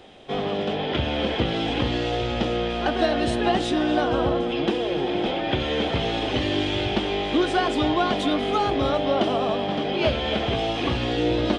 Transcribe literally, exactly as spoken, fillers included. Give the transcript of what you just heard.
A very special love, whose eyes will watch you from above. Yeah.